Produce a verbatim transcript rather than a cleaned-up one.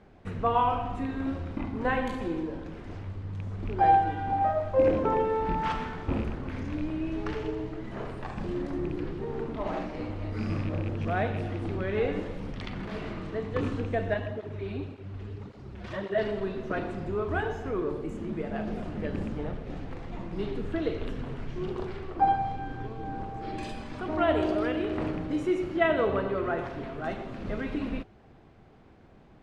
Bar two nineteen. two nineteen. Right? You see where it is? Let's just look at that quickly. And then we'll try to do a run through of this libera because, you know, we need to fill it. Stop running already? This is piano when you arrive here, right? Everything